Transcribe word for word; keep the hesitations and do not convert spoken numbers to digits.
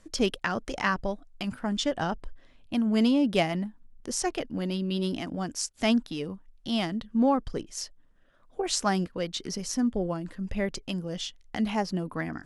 take out the apple and crunch it up, and whinny again, the second whinny meaning at once thank you and more please. Horse language is a simple one compared to English and has no grammar.